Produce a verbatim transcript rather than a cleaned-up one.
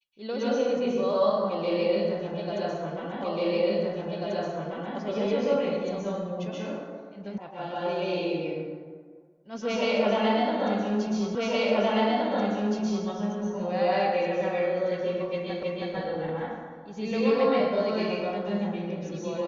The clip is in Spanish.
Y luego si haces tipo que leer entrenamiento de la semana, que leer entrenamiento de la semana, o sea, yo sobrepienso mucho, entonces capaz de, no sé, o sea, la neta no me estoy un chingo, no sé, o sea, la neta no me estoy un chingo, no sé, es como que voy a querer saber todo el tiempo qué tiempo que tienen los demás. Y si luego me meto de que completamente impulsivo